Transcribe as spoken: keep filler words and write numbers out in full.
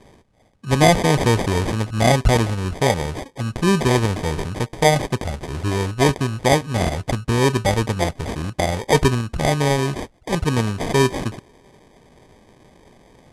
The National Association of Nonpartisan Reformers includes organizations across the country who are working right now to build a better democracy by opening primaries, implementing states